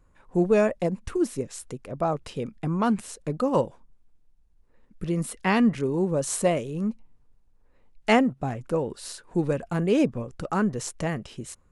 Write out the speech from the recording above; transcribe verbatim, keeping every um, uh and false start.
who were enthusiastic about him a month ago. Prince Andrew was saying, and by those who were unable to understand his